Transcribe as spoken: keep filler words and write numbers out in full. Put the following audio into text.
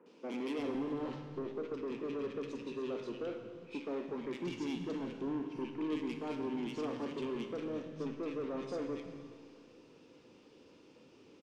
Familia română constată de încredere peste cincizeci la sută și ca o competiție internă cu structurile din cadrul Ministerului Afacerilor Interne, sunt de lansare